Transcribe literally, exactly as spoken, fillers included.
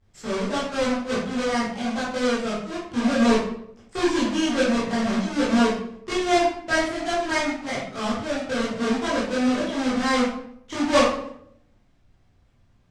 Số tốc cơ của Kylian Mbappé vào phút thứ mười một. Dù chỉ ghi được một bàn thắng trong hiệp một, tuy nhiên Paris Saint-Germain lại có thêm tới bốn pha lập công nữa trong hiệp hai. Chung cuộc,